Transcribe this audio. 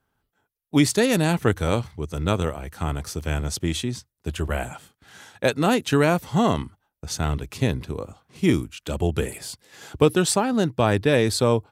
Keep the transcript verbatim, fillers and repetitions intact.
We stay in Africa with another iconic savanna species, the giraffe. At night, giraffes hum, a sound akin to a huge double bass. But they're silent by day, so